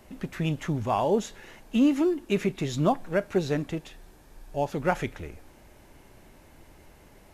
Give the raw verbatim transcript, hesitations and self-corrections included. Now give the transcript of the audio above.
between two vowels, even if it is not represented orthographically.